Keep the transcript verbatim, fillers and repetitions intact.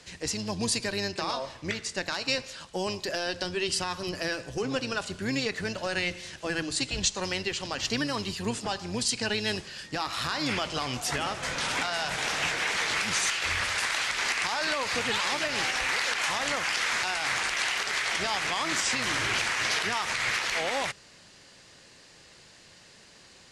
Es sind noch Musikerinnen da genau. mit der Geige und äh, dann würde ich sagen, äh, holen wir die mal auf die Bühne. Ihr könnt eure, eure Musikinstrumente schon mal stimmen und ich rufe mal die Musikerinnen, ja, Heimatland, ja. Äh, hallo, guten Abend. Hallo. Äh, ja, Wahnsinn. Ja, oh.